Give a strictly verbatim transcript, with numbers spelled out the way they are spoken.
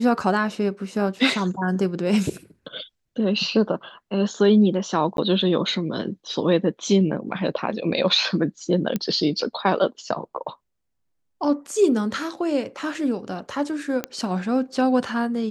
需要考大学，也不需要去上班，对不对？对，是的，哎，所以你的小狗就是有什么所谓的技能吗？还是它就没有什么技能，只是一只快乐的小狗？哦，技能他会，他是有的。他就是小时候教过他那